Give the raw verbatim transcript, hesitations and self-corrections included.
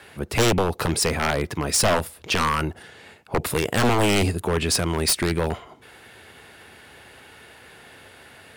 a table. Come say hi to myself, John, hopefully Emily, the gorgeous Emily Striegel.